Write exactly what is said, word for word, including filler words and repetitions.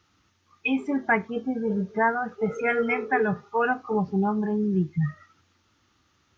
Es el paquete dedicado especialmente a los foros como su nombre indica.